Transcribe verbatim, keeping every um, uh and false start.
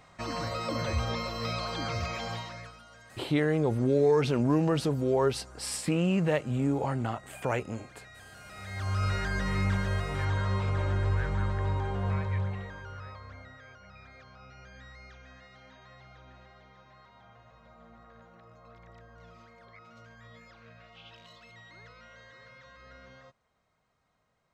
Hearing of wars and rumors of wars, see that you are not frightened.